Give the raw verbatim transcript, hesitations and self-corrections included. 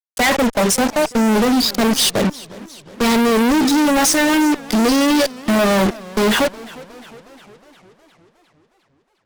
بتاعت الفلسفة في الموضوع مختلف شوية. يعني نيجي مثلا ل نحط